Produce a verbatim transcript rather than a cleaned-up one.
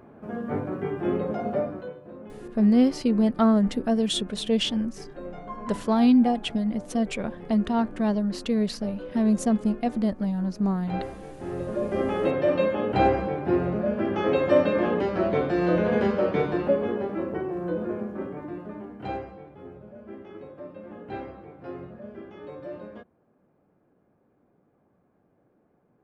From this he went on to other superstitions, the Flying Dutchman, et cetera, and talked rather mysteriously, having something evidently on his mind.